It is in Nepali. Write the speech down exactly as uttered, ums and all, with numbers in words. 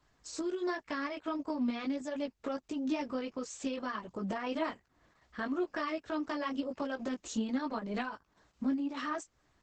सुरुमा कार्यक्रमको म्यानेजरले प्रतिज्ञा गरेको सेवाहरूको दायरा हाम्रो कार्यक्रमका लागि उपलब्ध थिएन भनेर म निराश